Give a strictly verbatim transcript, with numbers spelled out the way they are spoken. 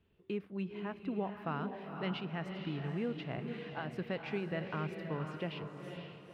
If we have to walk far, then she has to be in a wheelchair. Uh, so Fetri then asked for suggestions.